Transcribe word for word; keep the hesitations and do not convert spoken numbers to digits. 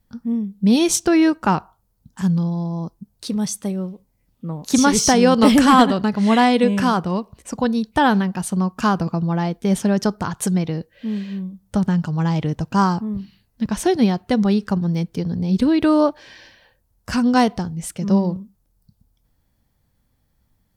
うん、名刺というか、あのー、来ましたよの。来ましたよのカード、なんかもらえるカード、えー、そこに行ったらなんかそのカードがもらえて、それをちょっと集めるとなんかもらえるとか、うんうん、なんかそういうのやってもいいかもねっていうのね、いろいろ考えたんですけど、うん、